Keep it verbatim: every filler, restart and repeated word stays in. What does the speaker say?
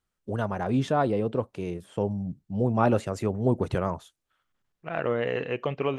una maravilla y hay otros que son muy malos y han sido muy cuestionados. Claro, el, el control